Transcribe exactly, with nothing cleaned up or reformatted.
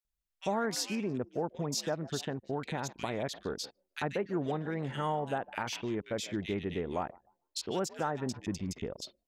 far exceeding the four point seven percent forecast by experts. I bet you're wondering how that actually affects your day-to-day life. So let's dive into the details.